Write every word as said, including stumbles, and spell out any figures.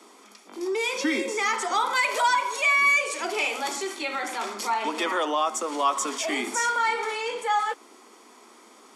Mini treats. Natural. Oh my God, yay! Okay, let's just give her some right We'll now. give her lots of lots of treats. It's from Irene Della